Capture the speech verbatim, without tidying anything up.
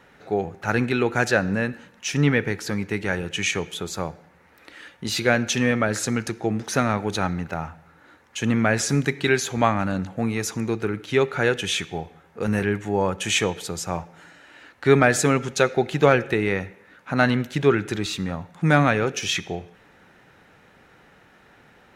다른 길로 가지 않는 주님의 백성이 되게 하여 주시옵소서. 이 시간 주님의 말씀을 듣고 묵상하고자 합니다. 주님 말씀 듣기를 소망하는 홍익의 성도들을 기억하여 주시고 은혜를 부어 주시옵소서. 그 말씀을 붙잡고 기도할 때에 하나님 기도를 들으시며 흠양하여 주시고